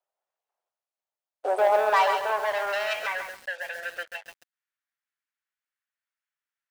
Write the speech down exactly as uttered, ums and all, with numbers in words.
जो हम नाइट में करेंगे नाइट में करेंगे, ठीक है।